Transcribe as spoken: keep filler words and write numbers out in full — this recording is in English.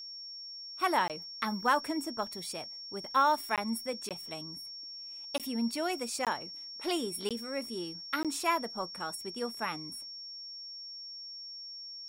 Hello and welcome to Bottleship with our friends the Jifflings. If you enjoy the show, please leave a review and share the podcast with your friends.